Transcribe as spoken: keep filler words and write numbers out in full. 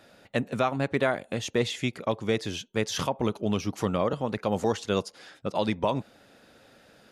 En waarom heb je daar specifiek ook wetens, wetenschappelijk onderzoek voor nodig? Want ik kan me voorstellen dat, dat al die banken